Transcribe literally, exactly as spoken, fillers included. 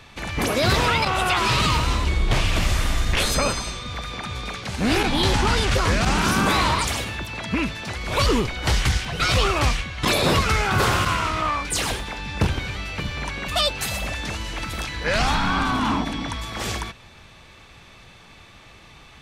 れはタヌキじゃねえ。くそ。B ポイント。